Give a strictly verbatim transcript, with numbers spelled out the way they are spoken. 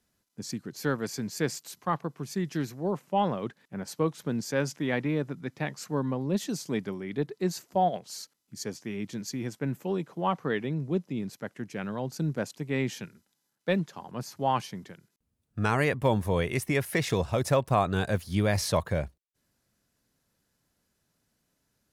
The Secret Service insists proper procedures were followed, and a spokesman says the idea that the texts were maliciously deleted is false. He says the agency has been fully cooperating with the Inspector General's investigation. Ben Thomas, Washington. Marriott Bonvoy is the official hotel partner of U S Soccer.